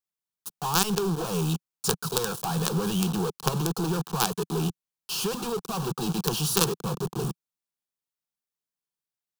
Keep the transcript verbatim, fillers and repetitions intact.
Find a way to clarify that, whether you do it publicly or privately. Should do it publicly because you said it publicly.